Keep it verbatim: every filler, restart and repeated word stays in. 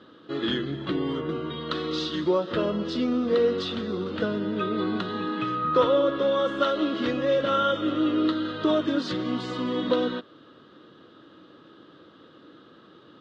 灵魂是我感情的手灯，孤单送行的人，带着心事目。